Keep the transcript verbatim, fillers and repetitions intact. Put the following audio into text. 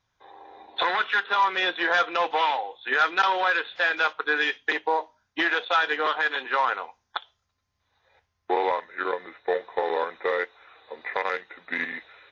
So what you're telling me is you have no balls. You have no way to stand up to these people. You decide to go ahead and join them. Well, I'm here on this phone call, aren't I? I'm trying to be